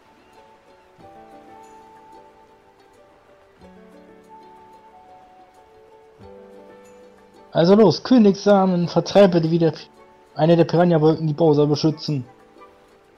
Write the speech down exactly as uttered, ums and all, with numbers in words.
Also los, Königssamen, vertreibe wieder eine der Piranha-Wolken, die Bowser beschützen.